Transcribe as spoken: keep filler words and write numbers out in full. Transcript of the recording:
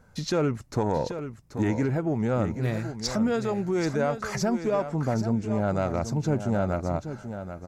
시절부터, 시절부터 얘기를 해보면, 얘기를 네. 해보면 참여정부에 네. 대한 가장 뼈아픈 반성 중에 하나가, 성찰 중에 하나가, 성찰 중에 하나가